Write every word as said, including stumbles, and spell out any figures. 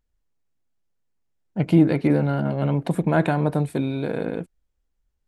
اكيد اكيد، انا انا متفق معاك عامه في ال-